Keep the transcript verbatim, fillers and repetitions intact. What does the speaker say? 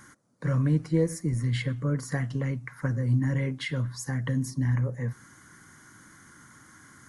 Prometheus is a shepherd satellite for the inner edge of Saturn's narrow F.